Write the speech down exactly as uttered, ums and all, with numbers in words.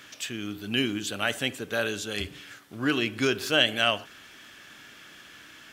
to the news, and I think that that is a really good thing. Now,